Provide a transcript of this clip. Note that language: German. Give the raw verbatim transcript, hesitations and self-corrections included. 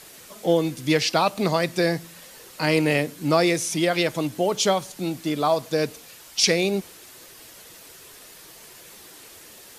Und wir starten heute eine neue Serie von Botschaften, die lautet Chain.